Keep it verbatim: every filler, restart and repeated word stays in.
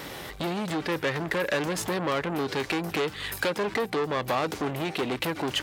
यही जूते पहनकर एल्विस ने मार्टिन लूथर किंग के कत्ल के दो माह बाद उन्हीं के लिखे कुछ